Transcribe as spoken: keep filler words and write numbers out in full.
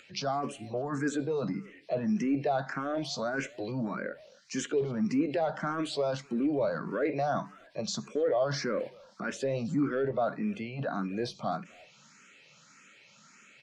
jobs, more visibility at Indeed.com slash Blue Wire. Just go to Indeed.com slash Blue Wire right now and support our show by saying you heard about Indeed on this podcast.